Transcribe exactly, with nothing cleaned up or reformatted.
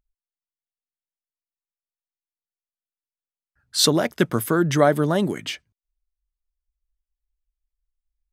Select the preferred driver language.